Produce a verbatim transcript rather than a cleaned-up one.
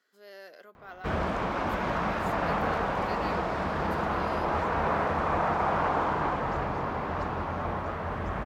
w Robala.